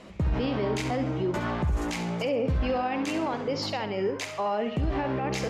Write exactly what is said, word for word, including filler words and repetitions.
we will help you. If you are new on this channel or you have not subscribed